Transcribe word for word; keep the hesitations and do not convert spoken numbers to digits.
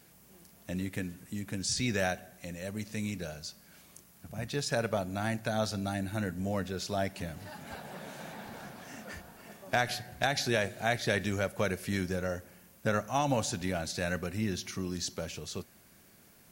And you can you can see that in everything he does. If I just had about nine thousand nine hundred more just like him. actually, actually, I actually I do have quite a few that are that are almost a Deion standard, but he is truly special. So.